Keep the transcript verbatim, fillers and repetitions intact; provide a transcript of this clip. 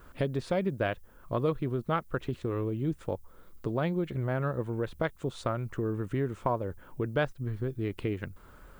had decided that, although he was not particularly youthful, the language and manner of a respectful son to a revered father would best befit the occasion.